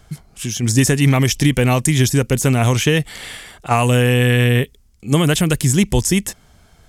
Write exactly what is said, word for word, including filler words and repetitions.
z desať máme štyri penalty, že štyridsať percent najhoršie, ale no začínam taký zlý pocit,